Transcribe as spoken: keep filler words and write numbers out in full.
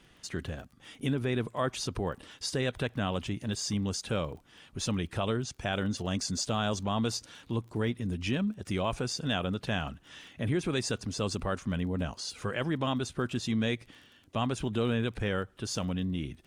Tab. Innovative arch support, stay-up technology, and a seamless toe. With so many colors, patterns, lengths, and styles, Bombas look great in the gym, at the office, and out in the town. And here's where they set themselves apart from anyone else. For every Bombas purchase you make, Bombas will donate a pair to someone in need.